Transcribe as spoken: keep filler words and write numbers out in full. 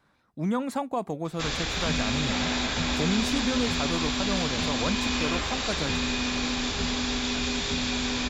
운영성과 보고서를 제출하지 않으면 공시 등의 자료를 활용을 해서 원칙대로 평가 절차